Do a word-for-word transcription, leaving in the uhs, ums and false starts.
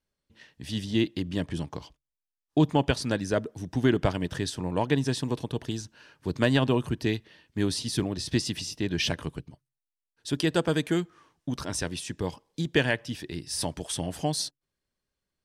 Vivier et bien plus encore. Hautement personnalisable, vous pouvez le paramétrer selon l'organisation de votre entreprise, votre manière de recruter, mais aussi selon les spécificités de chaque recrutement. Ce qui est top avec eux, outre un service support hyper réactif et cent pour cent en France,